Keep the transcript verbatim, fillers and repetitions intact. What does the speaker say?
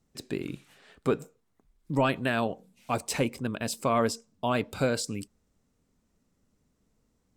to be. But right now, I've taken them as far as I personally